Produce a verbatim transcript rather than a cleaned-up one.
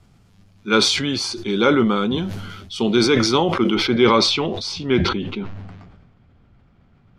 La Suisse et l'Allemagne sont des exemples de fédérations symétriques.